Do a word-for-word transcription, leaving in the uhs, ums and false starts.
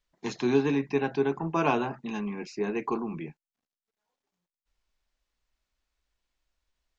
Estudios de Literatura Comparada en la Universidad de Columbia.